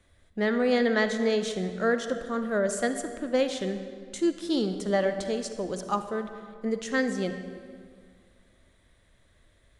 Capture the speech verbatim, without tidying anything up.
Memory and imagination urged upon her a sense of privation too keen to let her taste what was offered in the transient